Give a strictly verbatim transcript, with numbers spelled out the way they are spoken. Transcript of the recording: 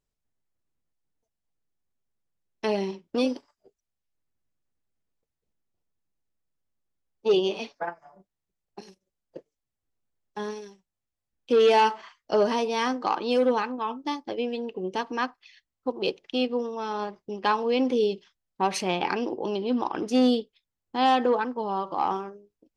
À, nghe gì vậy? À, thì à, ở Hà Giang có nhiều đồ ăn ngon ta, tại vì mình cũng thắc mắc không biết cái vùng à, cao nguyên thì họ sẽ ăn uống những cái món gì. À, đồ ăn của họ có